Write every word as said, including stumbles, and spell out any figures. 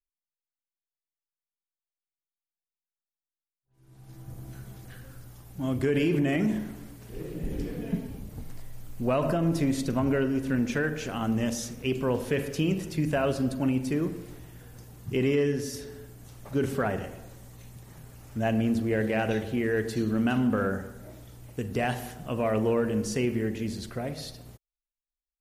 Well, good evening. Good evening. Welcome to Stavanger Lutheran Church on this April fifteenth, twenty twenty-two. It is Good Friday. And that means we are gathered here to remember the death of our Lord and Savior, Jesus Christ,